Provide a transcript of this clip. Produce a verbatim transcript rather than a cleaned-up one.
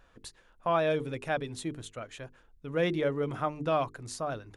High over the cabin superstructure, the radio room hung dark and silent.